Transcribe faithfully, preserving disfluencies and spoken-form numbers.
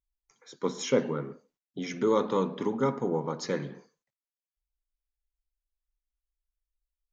"Spostrzegłem, iż była to druga połowa celi."